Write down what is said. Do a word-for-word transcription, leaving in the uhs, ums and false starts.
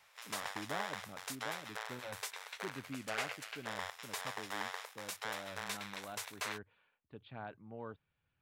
Not too bad, not too bad. It's been a, good to be back. It's been a, it's been a couple weeks, but uh, nonetheless, we're here to chat more